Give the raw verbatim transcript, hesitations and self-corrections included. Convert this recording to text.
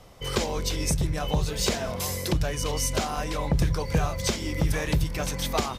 Chodzi z kim ja wożę się, tutaj zostają tylko prawdziwi. Weryfikacja trwa,